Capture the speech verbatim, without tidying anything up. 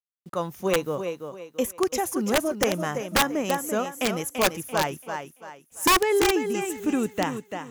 Con fuego. fuego. Escucha su nuevo, nuevo tema, tema, Dame eso, en Spotify. Spotify. Súbele y disfruta.